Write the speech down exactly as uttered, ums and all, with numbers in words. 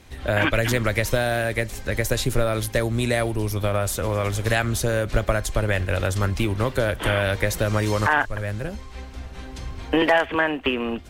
Eh, per exemple, aquesta, aquest, aquesta xifra dels deu mil euros o, de les, o dels grams eh, preparats per vendre, desmentiu, no?, que, que aquesta marihuana uh, per vendre? Desmentim.